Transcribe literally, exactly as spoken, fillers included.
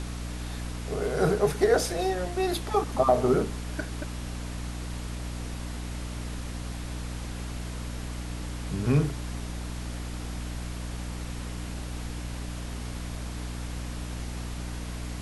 Eu, eu fiquei assim, meio espantado, viu? Uhum.